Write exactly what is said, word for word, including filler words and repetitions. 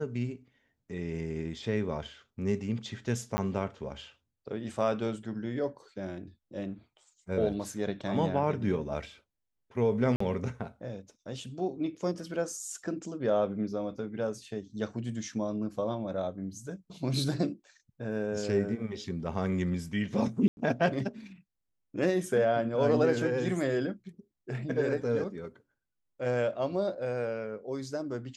bir eee, şey var. Ne diyeyim? Çifte standart var. Tabii ifade özgürlüğü yok yani. En olması Evet. gereken Ama yerde var bile. diyorlar. Problem orada. Evet. Ay şimdi bu Nick Fuentes biraz sıkıntılı bir abimiz ama tabii biraz şey Yahudi düşmanlığı falan var abimizde. O yüzden Şey eee, diyeyim mi şimdi hangimiz değil falan. neyse yani oralara çok Hangimiz? girmeyelim. Evet Gerek evet yok. yok. Ee, ama e, o yüzden böyle bir